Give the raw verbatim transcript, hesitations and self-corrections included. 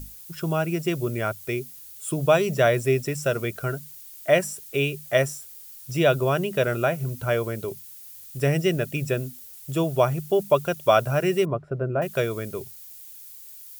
शुमारीअ जे बुनियाद ते सूबाई जाइज़े जे सर्वेखण एस ए एस जी अॻवानी करण लाइ हिमथायो वेंदो, जंहिं जे नतीजनि जो वाहिपो फ़क़ति वाधारे जे मक़सदनि लाइ कयो वेंदो।